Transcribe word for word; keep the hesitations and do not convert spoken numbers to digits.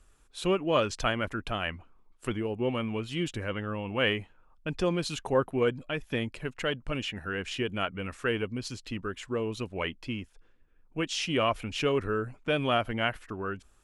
So it was time after time, for the old woman was used to having her own way, until Missus Cork would, I think, have tried punishing her if she had not been afraid of Missus Tebrick's rows of white teeth, which she often showed her, then laughing afterwards,